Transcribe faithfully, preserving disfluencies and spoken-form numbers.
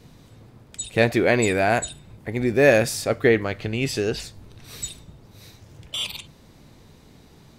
Can't do any of that. I can do this. Upgrade my kinesis.